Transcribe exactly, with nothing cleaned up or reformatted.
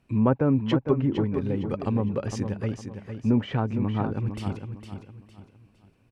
ꯃꯇꯝ ꯆꯨꯞꯄꯒꯤ ꯑꯣꯏꯅ ꯂꯩꯕ ꯑꯃꯝꯕ ꯑꯁꯤꯗ ꯑꯩ ꯅꯨꯡꯁꯥꯒꯤ ꯃꯉꯥꯜ ꯑꯃ ꯊꯤꯔꯤ꯫